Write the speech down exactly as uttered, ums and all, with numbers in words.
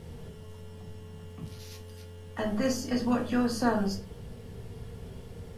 And this is what your sons